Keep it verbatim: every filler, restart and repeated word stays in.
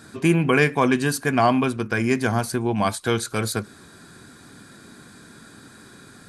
तीन बड़े कॉलेजेस के नाम बस बताइए जहां से वो मास्टर्स कर सकते।